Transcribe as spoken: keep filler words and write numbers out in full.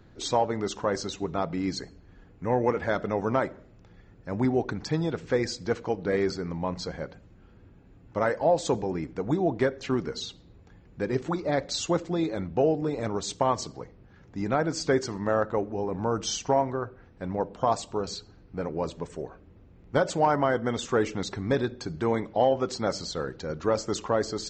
solving this crisis would not be easy, nor would it happen overnight, and we will continue to face difficult days in the months ahead. But I also believe that we will get through this, that if we act swiftly and boldly and responsibly, the United States of America will emerge stronger and more prosperous than it was before. That's why my administration is committed to doing all that's necessary to address this crisis